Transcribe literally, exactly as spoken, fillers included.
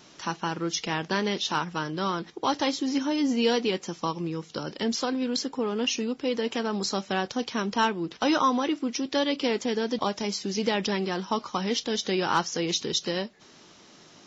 تفرج کردن شهروندان آتش‌سوزی‌های زیادی اتفاق می‌افتاد. امسال ویروس کرونا شیوع پیدا کرد و مسافرت‌ها کمتر بود. آیا آماری وجود داره که تعداد آتش‌سوزی در جنگل‌ها کاهش داشته یا افزایش داشته؟